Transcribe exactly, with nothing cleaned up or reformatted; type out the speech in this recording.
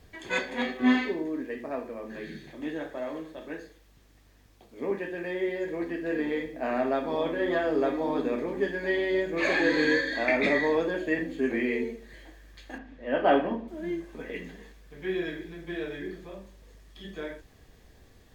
Udah saya paham tuh lagi. Kami sudah paraun, sapres. Rugetele, rugetele, alla moda e alla moda, rugetele, rugetele, alla moda senza me. Era tahu no? Oui. Ben. Le bel, le bel, le bel, qui t'a